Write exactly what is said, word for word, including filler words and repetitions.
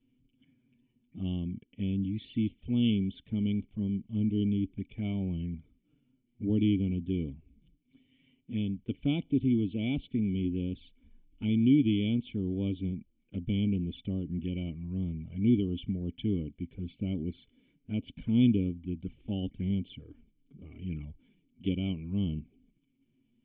Um, and you see flames coming from underneath the cowling. What are you going to do? And the fact that he was asking me this, I knew the answer wasn't abandon the start and get out and run. I knew there was more to it, because that was that's kind of the default answer. Uh, you know, get out and run.